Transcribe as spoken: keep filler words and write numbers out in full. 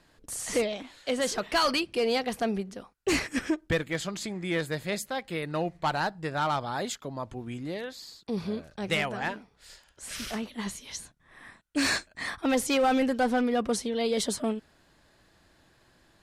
Sí, és això, cal dir que n'hi ha que estan pitjor. Perquè són cinc dies de festa que no heu parat de dalt a baix, com a pubilles. Uh-huh, eh, deu, eh? Sí, ai, gràcies. Home, sí, ho hem intentat fer el millor possible i això són